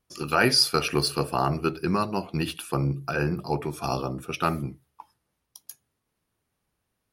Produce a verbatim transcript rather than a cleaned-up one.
Reißverschlussverfahren wird immer noch nicht von allen Autofahrern verstanden.